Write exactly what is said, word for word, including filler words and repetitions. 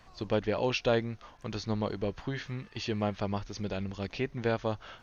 Sobald wir aussteigen und das nochmal überprüfen, ich in meinem Fall mache das mit einem Raketenwerfer,